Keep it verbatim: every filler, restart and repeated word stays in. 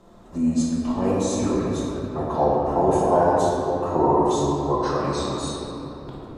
These time series are called profiles, curves, or traces.